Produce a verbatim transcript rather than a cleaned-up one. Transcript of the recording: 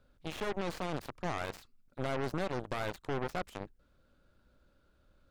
He showed no sign of surprise, and I was nettled by his cool reception.